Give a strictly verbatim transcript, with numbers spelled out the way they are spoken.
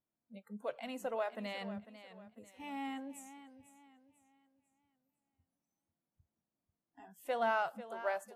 You can put any sort of weapon in, weapon in his hands, hands, and fill out fill the rest out